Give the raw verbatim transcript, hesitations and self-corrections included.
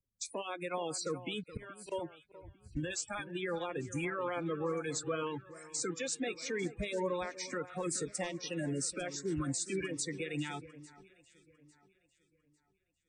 fog at all, so be careful. This time of the year, a lot of deer are on the road as well. So just make sure you pay a little extra close attention, and especially when students are getting out.